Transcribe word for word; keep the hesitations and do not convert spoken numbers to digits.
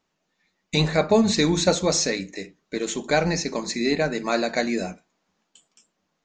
En Japón se usa su aceite, pero su carne se considera de mala calidad.